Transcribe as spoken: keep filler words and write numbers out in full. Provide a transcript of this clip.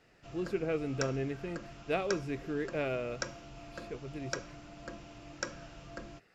Blizzard hasn't done anything. That was the uh, shit. What did he say?